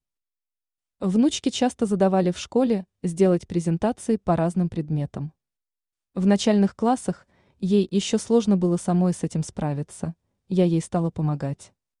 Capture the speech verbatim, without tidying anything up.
Внучки часто задавали в школе сделать презентации по разным предметам. В начальных классах ей еще сложно было самой с этим справиться, я ей стала помогать.